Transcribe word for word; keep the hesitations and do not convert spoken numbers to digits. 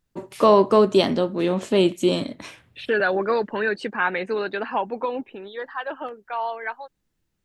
够够点都不用费劲。是的，我跟我朋友去爬，每次我都觉得好不公平，因为它就很高，然后